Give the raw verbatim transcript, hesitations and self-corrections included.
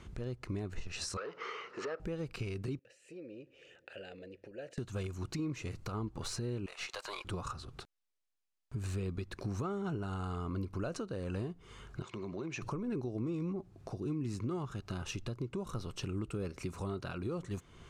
פרק מאה ושש עשרה, זה הפרק די פסימי על המניפולציות והעיוותים שטראמפ עושה לשיטת הניתוח הזאת. ובתגובה על המניפולציות האלה, אנחנו גם רואים שכל מיני גורמים קוראים לזנוח את השיטת ניתוח הזאת של עלות תועלת, לבחון את העלויות,